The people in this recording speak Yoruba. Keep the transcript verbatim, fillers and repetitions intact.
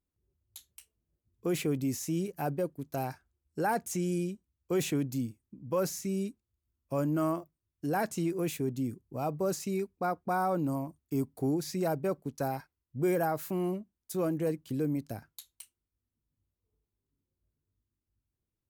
Òṣòdì sí Abẹ́òkúta. Láti Òṣòdì bọ́ sí ọ̀nà láti Òṣòdì wàá bọ́ sí pápá ọ̀nà Èkó sí Abẹ́òkúta, gbéra fún two hundred kìlómítà.